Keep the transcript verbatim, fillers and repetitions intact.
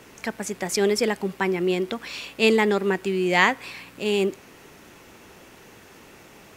capacitaciones y el acompañamiento en la normatividad, en